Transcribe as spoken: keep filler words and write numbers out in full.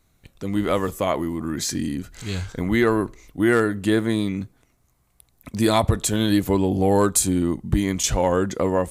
than we've ever thought we would receive. Yeah. And we are we are giving the opportunity for the Lord to be in charge of our